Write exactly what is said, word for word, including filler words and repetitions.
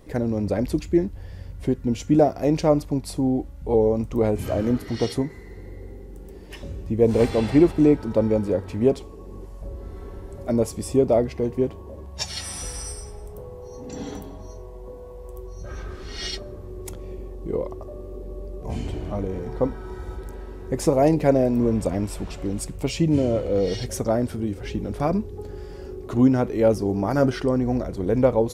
kann er nur in seinem Zug spielen. Führt einem Spieler einen Schadenspunkt zu und du erhältst einen Lebenspunkt dazu. Die werden direkt auf den Friedhof gelegt und dann werden sie aktiviert. Anders wie es hier dargestellt wird. Ja. Und alle, komm. Hexereien kann er nur in seinem Zug spielen. Es gibt verschiedene äh, Hexereien für die verschiedenen Farben. Grün hat eher so Mana-Beschleunigung, also Länder raus.